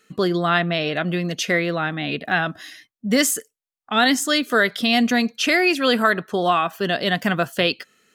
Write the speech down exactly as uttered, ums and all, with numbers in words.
limeade. I'm doing the cherry limeade. Um, this, honestly, for a canned drink, cherry is really hard to pull off in a, in a kind of a fake